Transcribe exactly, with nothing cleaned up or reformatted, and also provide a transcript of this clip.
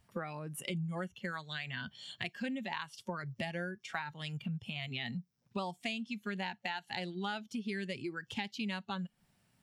roads in North Carolina. I couldn't have asked for a better traveling companion. Well, thank you for that, Beth. I love to hear that you were catching up on